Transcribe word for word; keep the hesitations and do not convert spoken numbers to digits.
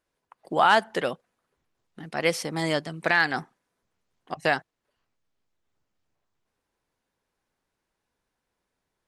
Cuatro, me parece medio temprano. O sea,